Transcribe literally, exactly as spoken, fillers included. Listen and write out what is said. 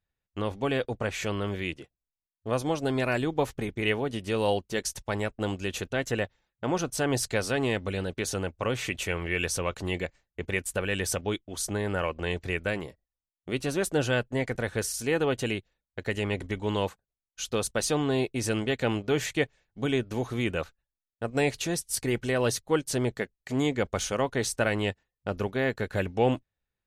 но в более упрощенном виде. Возможно, Миролюбов при переводе делал текст понятным для читателя, а может, сами сказания были написаны проще, чем Велесова книга, и представляли собой устные народные предания. Ведь известно же от некоторых исследователей, академик Бегунов, что спасенные Изенбеком дочки были двух видов. Одна их часть скреплялась кольцами, как книга, по широкой стороне, а другая, как альбом,